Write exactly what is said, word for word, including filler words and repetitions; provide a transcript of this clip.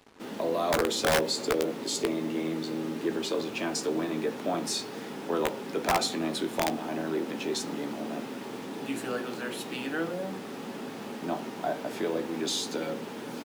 allow ourselves to, to stay in games and give ourselves a chance to win and get points, where the, the past two nights we've fallen behind early, we've been chasing the game all night. Do you feel like it was their speed earlier? No, I, I feel like we just uh,